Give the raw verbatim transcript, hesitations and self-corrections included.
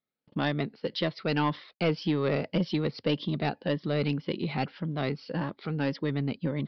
moments that just went off as you were as you were speaking about those learnings that you had from those uh, from those women that you're in